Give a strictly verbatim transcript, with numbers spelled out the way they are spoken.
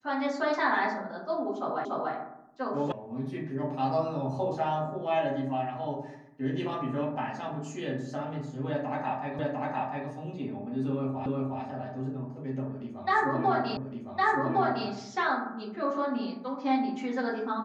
突然间摔下来什么的都无所谓，无所谓。就我们去，比如说爬到那种后山户外的地方，然后有些地方，比如说板上不去，上面只是为了打卡拍个打卡拍个风景，我们就是会滑，都会滑下来，都是那种特别陡的地方。那如果你那如果你上你，譬如说你冬天你去这个地方